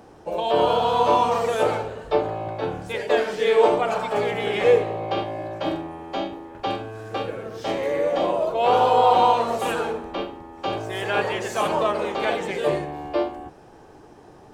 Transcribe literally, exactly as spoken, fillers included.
C'est un géo particulier. Le géo-corse, c'est la descente organisée.